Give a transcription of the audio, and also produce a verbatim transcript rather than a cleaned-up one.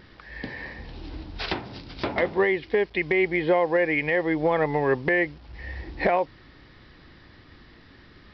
I've raised fifty babies already, and every one of them were big, healthy